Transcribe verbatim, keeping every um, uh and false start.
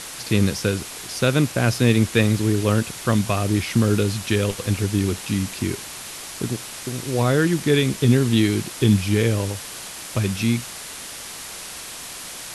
that says, seven fascinating things we learned from Bobby Shmurda's jail interview with G Q. Like, why are you getting interviewed in jail by G